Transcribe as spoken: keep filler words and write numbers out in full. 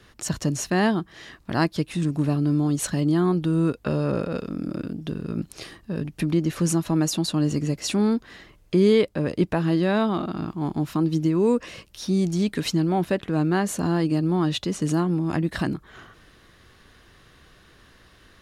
certaines sphères, voilà, qui accusent le gouvernement israélien de, euh, de, euh, de publier des fausses informations sur les exactions. Et, euh, et par ailleurs, euh, en, en fin de vidéo, qui dit que finalement, en fait, le Hamas a également acheté ses armes à l'Ukraine.